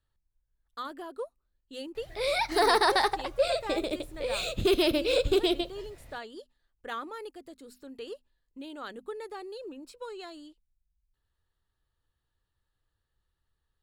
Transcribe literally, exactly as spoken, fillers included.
ఆగాగు, ఏంటి? ఈ నెక్లెస్ చేతితో తయారు చేసినదా? మీకున్న డీటెయిలింగ్ స్థాయి, ప్రామాణికత చూస్తుంటే నేను అనుకున్నదాన్ని మించిపోయాయి.